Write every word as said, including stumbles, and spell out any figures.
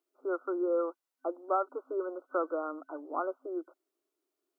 cheer for you. I'd love to see you in this program. I want to see you